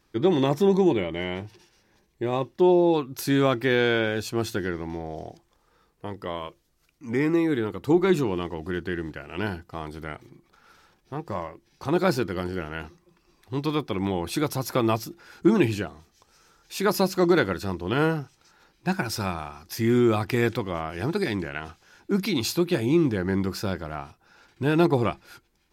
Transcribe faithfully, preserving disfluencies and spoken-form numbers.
でも夏の雲だよね。やっと梅雨明けしましたけれども、なんか例年よりなんかとおか以上はなんか遅れているみたいなね感じで、なんか金返せって感じだよね。本当だったらもうしがつはつか夏海の日じゃん。しがつはつかぐらいからちゃんとね。だからさ、梅雨明けとかやめときゃいいんだよな。雨季にしときゃいいんだよ。めんどくさいからね。なんかほら